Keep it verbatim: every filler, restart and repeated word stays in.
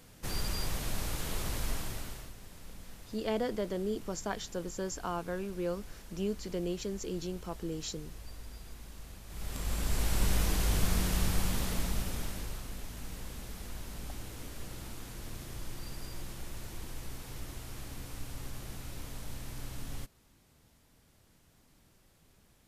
He added that the need for such services are very real due to the nation's aging population.